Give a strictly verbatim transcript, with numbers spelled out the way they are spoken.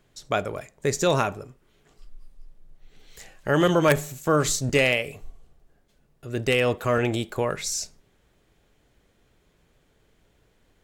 by the way. They still have them. I remember my first day of the Dale Carnegie course.